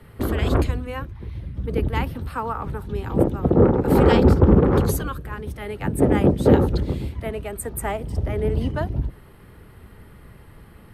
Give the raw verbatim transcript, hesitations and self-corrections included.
Vielleicht können wir mit der gleichen Power auch noch mehr aufbauen. Aber vielleicht gibst du noch gar nicht deine ganze Leidenschaft, deine ganze Zeit, deine Liebe.